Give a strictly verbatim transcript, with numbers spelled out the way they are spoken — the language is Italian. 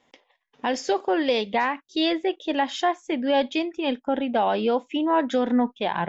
Al suo collega chiese che lasciasse due agenti nel corridoio fino a giorno chiaro.